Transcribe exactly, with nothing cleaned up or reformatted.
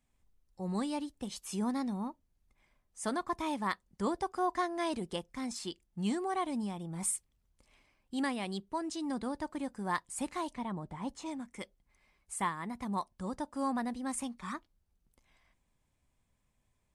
思いやりって必要なの？その答えは道徳を考える月刊誌ニューモラルにあります。今や日本人の道徳力は世界からも大注目。さあ、あなたも道徳を学びませんか？